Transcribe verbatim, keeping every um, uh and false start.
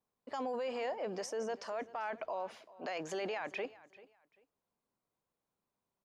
Come over here, if this is the third part of the axillary artery,